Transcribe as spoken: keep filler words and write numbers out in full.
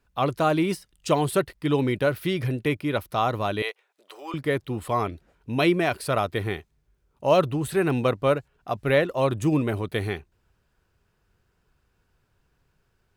اڈتالیس ، چوسٹھ کلومیٹر فی گھنٹے کی رفتار والے دھول کے طوفان مئی میں اکثر آتے ہیں اور دوسرے نمبر پر اپریل اور جون میں ہوتے ہیں۔